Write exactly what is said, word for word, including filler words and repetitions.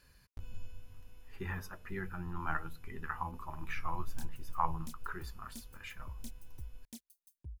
He has appeared on numerous Gator Homecoming shows and his own Christmas special.